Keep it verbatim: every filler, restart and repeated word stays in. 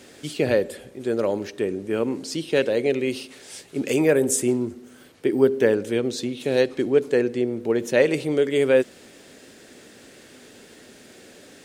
Sicherheit in den Raum stellen. Wir haben Sicherheit eigentlich im engeren Sinn beurteilt. Wir haben Sicherheit beurteilt im polizeilichen möglicherweise.